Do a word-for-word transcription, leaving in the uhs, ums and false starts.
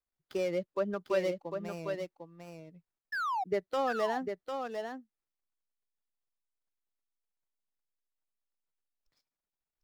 que después no puede después comer, no puede comer, de todo le dan, de todo le dan.